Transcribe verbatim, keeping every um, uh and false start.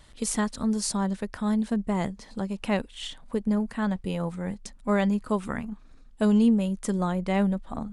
He sat on the side of a kind of a bed, like a couch, with no canopy over it, or any covering, only made to lie down upon.